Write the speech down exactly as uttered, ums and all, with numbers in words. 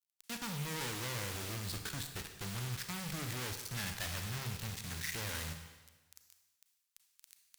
Even more aware of the room's acoustics than when I'm trying to enjoy a snack I have no intention of sharing.